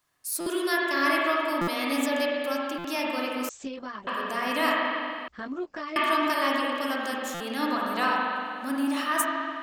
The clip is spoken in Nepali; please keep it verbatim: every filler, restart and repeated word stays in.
सुरुमा कार्यक्रमको म्यानेजरले प्रतिज्ञा गरेको सेवाहरूको दायरा हाम्रो कार्यक्रमका लागि उपलब्ध थिएन भनेर म निराश